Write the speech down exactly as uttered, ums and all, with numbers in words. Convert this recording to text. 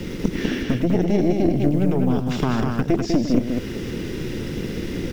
Men det her, det er ikke et julenummer fra den C D.